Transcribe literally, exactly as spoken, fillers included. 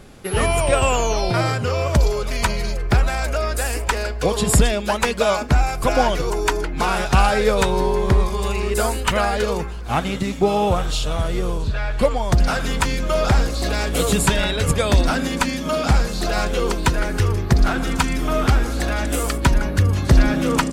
Let's go. What you saying, my nigga? Come on. My ayo, you don't cry, yo. I need to go and shy, yo. Come on. I need to go and shy, yo. What you saying? Let's go. I need to go and shy, yo. I need to go and shy, yo.